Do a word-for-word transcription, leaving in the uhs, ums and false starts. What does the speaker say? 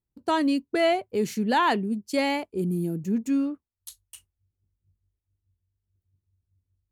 Òótọ́ ni pé Èṣùlàálù jẹ́ ènìyàn dúdú.